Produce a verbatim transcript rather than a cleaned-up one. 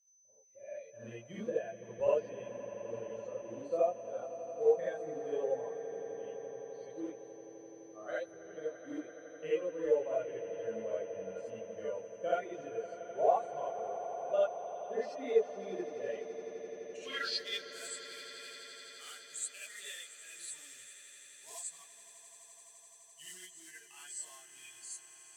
Okay, and they do that for budgeting when they're going to start doing stuff. Yeah. Forecasting the middle of the month. Six weeks. All right, there we go. eight oh three oh five fifty, Jeremy White and uh, Steve and Joe. Gotta get to this. Ross Hopper, but there should be a tweet of the day. Twitter hits. Every day this morning, Ross Hopper. You retweeted, I saw his